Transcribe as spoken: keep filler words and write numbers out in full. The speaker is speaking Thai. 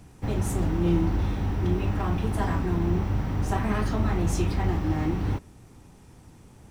เป็นส่วนหนึ่งมิ้นไม่พร้อมที่จะรับน้องซาร่าเข้ามาในชีวิตขนาดนั้น